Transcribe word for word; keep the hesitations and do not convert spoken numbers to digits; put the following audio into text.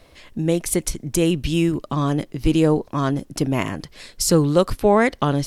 makes its debut on video on demand. So look for it on a